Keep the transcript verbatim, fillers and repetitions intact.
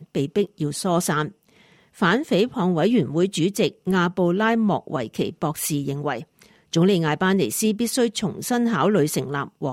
被逼要疏散。反誹謗委員會主席亞布拉莫維奇博士認為，總理艾巴尼斯必須重新考慮成立